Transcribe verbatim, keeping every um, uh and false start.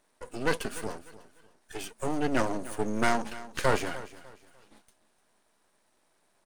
Littaflow is only known from Mount Kaja.